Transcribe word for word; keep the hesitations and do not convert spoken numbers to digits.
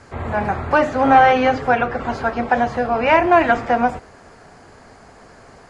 No, no, pues uno de ellos fue lo que pasó aquí en Palacio de Gobierno y los temas